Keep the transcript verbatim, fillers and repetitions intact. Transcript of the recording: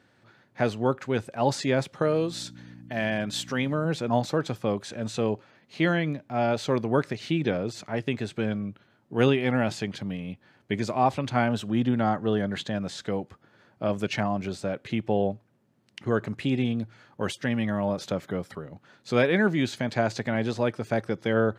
has worked with L C S pros and streamers and all sorts of folks. And so hearing uh, sort of the work that he does, I think has been really interesting to me, because oftentimes we do not really understand the scope of the challenges that people who are competing or streaming or all that stuff go through. So that interview is fantastic, and I just like the fact that they're